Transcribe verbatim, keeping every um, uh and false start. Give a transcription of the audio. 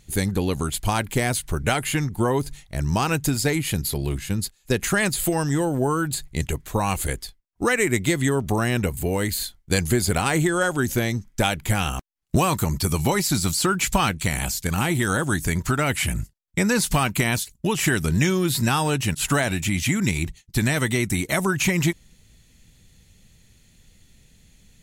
Thing delivers podcast production, growth, and monetization solutions that transform your words into profit. Ready to give your brand a voice? Then visit I hear everything dot com. Welcome to the Voices of Search podcast and I Hear Everything production. In this podcast, we'll share the news, knowledge, and strategies you need to navigate the ever-changing